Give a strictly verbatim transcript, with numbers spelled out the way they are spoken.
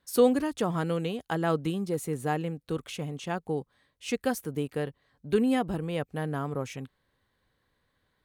سونگرا چوہانوں نے علاؤ الدین جیسے ظالم ترک شہنشاہ کو شکست دے کر دنیا بھر میں اپنا نام روشن